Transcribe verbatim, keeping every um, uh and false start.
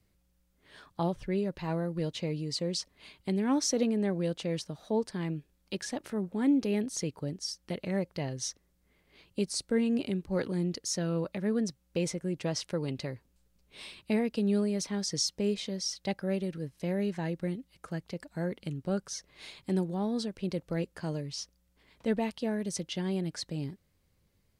All three are power wheelchair users, and they're all sitting in their wheelchairs the whole time, except for one dance sequence that Eric does. It's spring in Portland, so everyone's basically dressed for winter. Eric and Yulia's house is spacious, decorated with very vibrant, eclectic art and books, and the walls are painted bright colors. Their backyard is a giant expanse.